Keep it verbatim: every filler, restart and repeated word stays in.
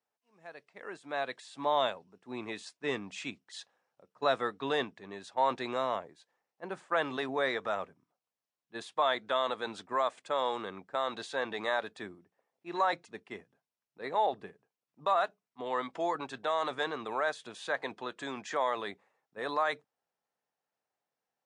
He had a charismatic smile between his thin cheeks, a clever glint in his haunting eyes, and a friendly way about him. Despite Donovan's gruff tone and condescending attitude, he liked the kid. They all did. But, more important to Donovan and the rest of Second Platoon Charlie, they liked